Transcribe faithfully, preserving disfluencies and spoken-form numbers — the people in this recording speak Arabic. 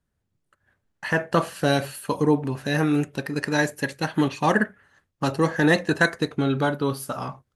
حتة في في أوروبا، فاهم؟ أنت كده كده عايز ترتاح من الحر، هتروح هناك تتكتك من البرد والسقعة.